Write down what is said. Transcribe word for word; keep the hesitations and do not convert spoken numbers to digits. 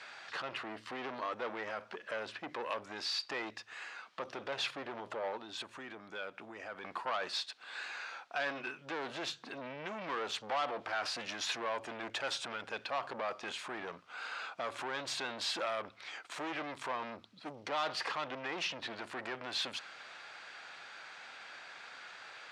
country, freedom uh, that we have as people of this state, but the best freedom of all is the freedom that we have in Christ. And there are just numerous Bible passages throughout the New Testament that talk about this freedom. Uh, for instance, uh, freedom from God's condemnation to the forgiveness of